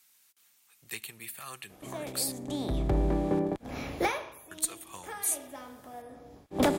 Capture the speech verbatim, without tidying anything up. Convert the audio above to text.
They can be found in parks, birds of homes, the